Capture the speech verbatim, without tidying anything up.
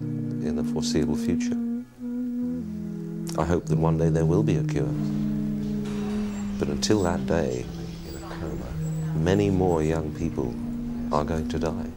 in the foreseeable future. I hope that one day there will be a cure. But until that day, in a coma, many more young people are going to die.